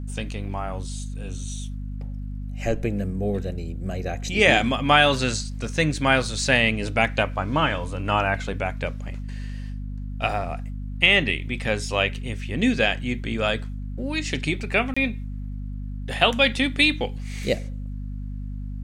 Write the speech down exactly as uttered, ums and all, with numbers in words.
thinking Miles is helping them more than he might actually. Yeah, M- Miles is the things Miles is saying is backed up by Miles and not actually backed up by uh, Andy. Because like, if you knew that, you'd be like, we should keep the company held by two people. Yeah.